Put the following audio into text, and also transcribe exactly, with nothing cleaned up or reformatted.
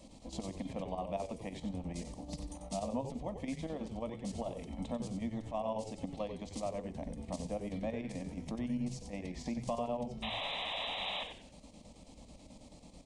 so it can fit a lot of applications and vehicles. Uh, the most important feature is what it can play. In terms of music files, it can play just about everything, from W M A to M P threes, A A C files.